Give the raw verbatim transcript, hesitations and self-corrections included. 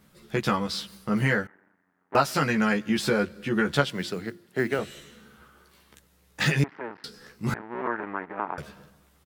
Hey, Thomas, I'm here. Last Sunday night, you said you were going to touch me, so here, here you go. And he says, my Lord and my God.